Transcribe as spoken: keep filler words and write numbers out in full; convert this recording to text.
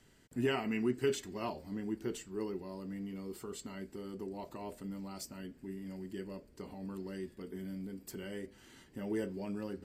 Yeah, I mean, we pitched well. I mean, we pitched really well. I mean, you know, the first night, the the walk off, and then last night we, you know, we gave up the homer late. But and then today, you know, we had one really